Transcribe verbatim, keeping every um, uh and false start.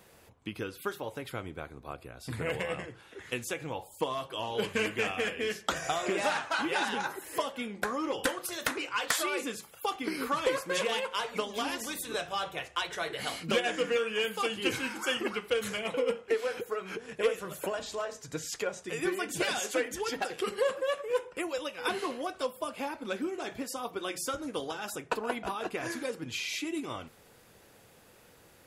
Because, first of all, thanks for having me back on the podcast. It's been a while. And second of all, fuck all of you guys. Oh, yeah. You guys have been fucking brutal. Don't say that to me. I tried. Jesus fucking Christ, man. Jack, I, the you last listen to that podcast, I tried to help. The, yeah, at the very end, so you, you. Can, so you can defend now. It went from it went from fleshlights to disgusting It was like, yeah, it's like, what the, it went like, I don't know what the fuck happened. Like, who did I piss off? But, like, suddenly the last, like, three podcasts, you guys have been shitting on.